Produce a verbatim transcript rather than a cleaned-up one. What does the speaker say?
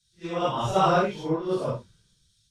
તેવા માંસાહારી છોડ તો સાવ